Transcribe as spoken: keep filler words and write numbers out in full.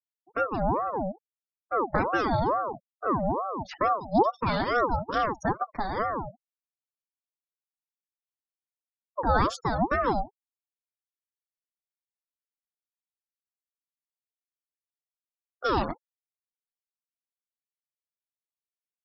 Gostam.